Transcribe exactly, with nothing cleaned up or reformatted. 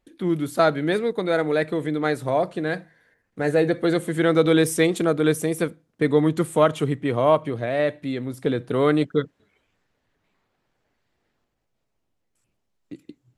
tudo, sabe? Mesmo quando eu era moleque, eu ouvindo mais rock, né? Mas aí depois eu fui virando adolescente, na adolescência pegou muito forte o hip hop, o rap, a música eletrônica.